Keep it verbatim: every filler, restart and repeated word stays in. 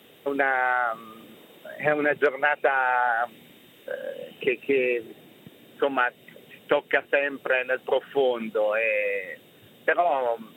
una, è una giornata eh, che, che insomma tocca sempre nel profondo, e, però